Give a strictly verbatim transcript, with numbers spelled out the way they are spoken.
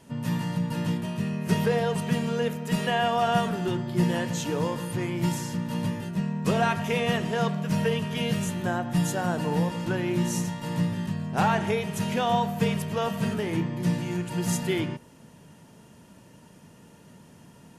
The veil's been lifted, now I'm looking at your face, but I can't help to think it's not the time or place. I'd hate to call fate's bluff and make a huge mistake.